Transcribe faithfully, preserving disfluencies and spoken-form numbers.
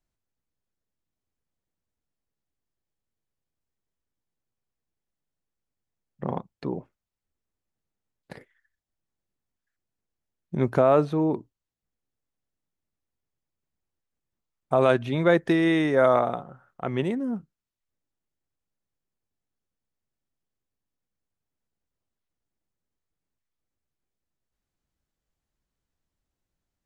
Pronto. No caso, Aladdin vai ter a, a menina?